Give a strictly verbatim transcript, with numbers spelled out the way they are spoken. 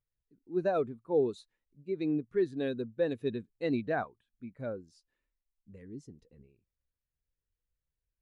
without, of course, giving the prisoner the benefit of any doubt, because there isn't any.